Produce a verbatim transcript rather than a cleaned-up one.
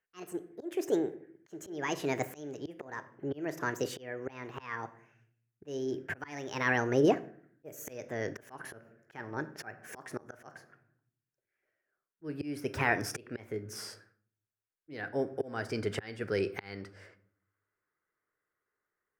And it's an interesting continuation of a theme that you've brought up numerous times this year around how the prevailing N R L media, yes, see it, the, the Fox or Channel nine, sorry, Fox, not the Fox, will use the carrot and stick methods, you know, al- almost interchangeably, and